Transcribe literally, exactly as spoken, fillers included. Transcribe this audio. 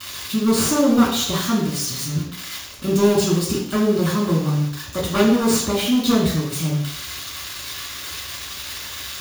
He was so much the humblest of them. Indeed, he was the only humble one, that Wendy was specially gentle with him.